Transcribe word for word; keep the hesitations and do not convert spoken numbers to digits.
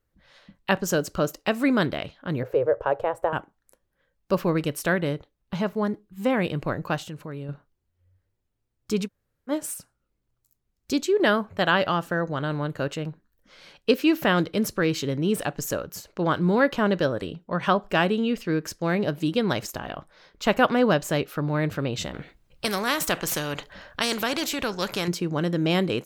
Episodes post every Monday on your favorite podcast app. Before we get started, I have one very important question for you. Did you miss? Did you know that I offer one-on-one coaching? If you found inspiration in these episodes, but want more accountability or help guiding you through exploring a vegan lifestyle, check out my website for more information. In the last episode, I invited you to look into one of the mandates